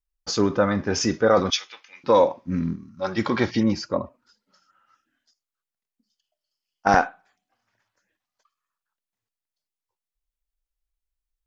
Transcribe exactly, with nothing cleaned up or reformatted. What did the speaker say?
Assolutamente sì, però ad un certo punto mh, non dico che finiscono. Eh,